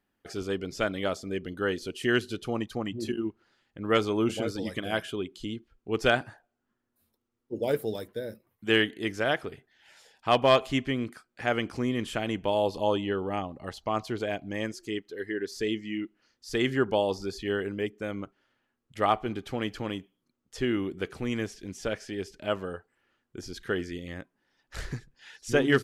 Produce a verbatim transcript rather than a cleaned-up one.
they've been sending us, and they've been great. So cheers to twenty twenty-two and resolutions that you like can that. actually keep. What's that? The wife will like that. There, exactly. How about keeping having clean and shiny balls all year round? Our sponsors at Manscaped are here to save you, save your balls this year and make them drop into twenty twenty-two the cleanest and sexiest ever. This is crazy, Ant. Set your